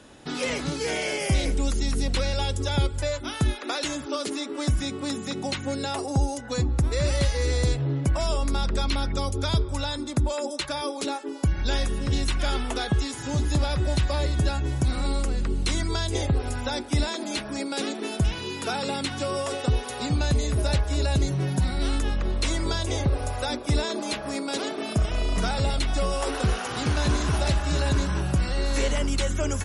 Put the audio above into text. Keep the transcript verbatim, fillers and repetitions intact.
Into sizibwela chape balinso sikwizi kwizi kufuna ugwe oh maka maka ukakula ndipo ukaula life this come ngati suzi bakufaita imani sakilani kuimani kala mchota imani sakilani imani sakilani kuimani kala mchota imani sakilani